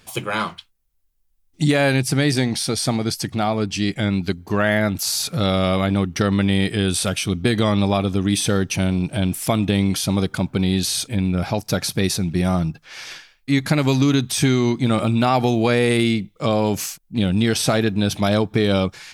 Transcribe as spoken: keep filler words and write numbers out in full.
off the ground. Yeah, and it's amazing. So some of this technology and the grants, uh, I know Germany is actually big on a lot of the research and, and funding some of the companies in the health tech space and beyond. You kind of alluded to, you know, a novel way of, you know, nearsightedness, myopia.